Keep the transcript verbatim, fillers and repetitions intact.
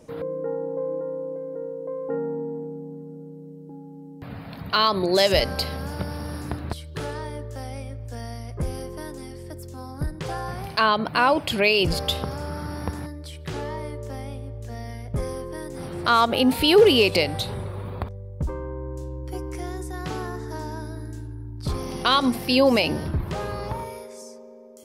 I'm livid. I'm outraged. I'm infuriated. I'm fuming.